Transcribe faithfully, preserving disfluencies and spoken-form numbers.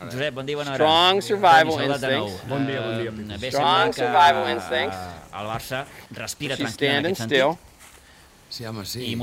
Josep, bon dia, bona hora. Strong survival instincts. Bon dia, bon dia. Uh, Strong survival instincts. El Barça respira tranquil en aquest sentit. Sí, home, sí.